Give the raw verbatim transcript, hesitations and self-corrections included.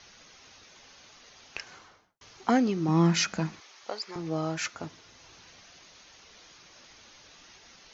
Анимашка, познавашка.